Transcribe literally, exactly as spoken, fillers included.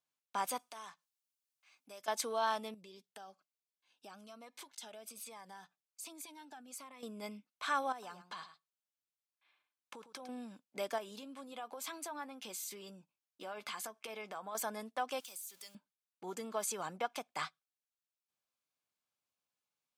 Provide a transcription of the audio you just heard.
맞았다. 내가 좋아하는 밀떡, 양념에 푹 절여지지 않아 생생한 감이 살아있는 파와 양파. 보통 내가 일 인분이라고 상정하는 개수인 열다섯 개를 넘어서는 떡의 개수 등 모든 것이 완벽했다.